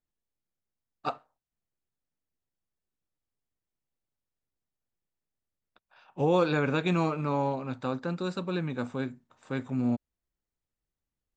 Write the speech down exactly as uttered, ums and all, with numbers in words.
Ah, oh, la verdad que no, no, no estaba al tanto de esa polémica. Fue, fue como.